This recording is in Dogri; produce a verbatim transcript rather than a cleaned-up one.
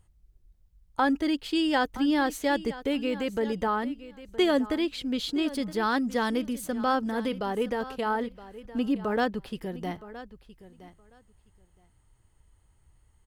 अंतरिक्षी यात्रियें आसेआ दित्ते गेदे बलिदान ते अंतरिक्ष मिशनें च जान जाने दी संभावना दे बारे दा ख्याल मिगी बड़ा दुखी करदा ऐ।